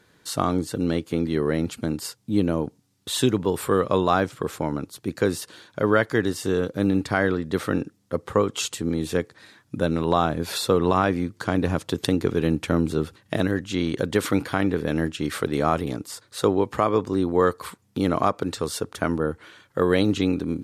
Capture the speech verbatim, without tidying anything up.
songs and making the arrangements, you know, suitable for a live performance, because a record is a, an entirely different approach to music than a live. So live, you kind of have to think of it in terms of energy, a different kind of energy for the audience. So we'll probably work, you know, up until September, arranging the